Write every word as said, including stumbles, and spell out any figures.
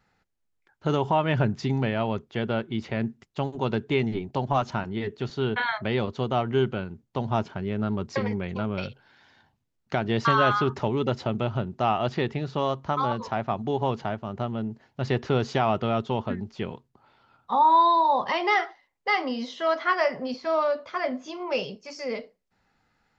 它的画面很精美啊，我觉得以前中国的电影动画产业就是没有做到日本动画产业那么这么精美，那么精美感觉现在是啊。投入的成本很大，而且听说他们哦，采访幕后采访，他们那些特效啊都要做嗯，很久。哦，哎，那那你说它的，你说它的精美，就是。